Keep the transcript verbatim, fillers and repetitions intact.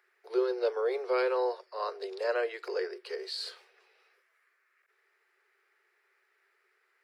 gluing the marine vinyl on the nano ukulele case.